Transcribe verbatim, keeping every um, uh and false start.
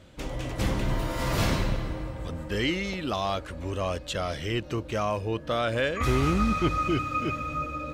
दई लाख बुरा चाहे तो क्या होता है?